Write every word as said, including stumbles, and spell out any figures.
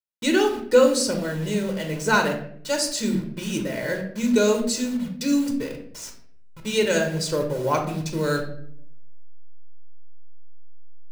You don't go somewhere new and exotic just to be there. You go to do things, be it a historical walking tour,